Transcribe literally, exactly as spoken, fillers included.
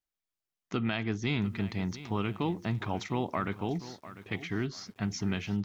The magazine contains political and cultural articles, pictures, and submissions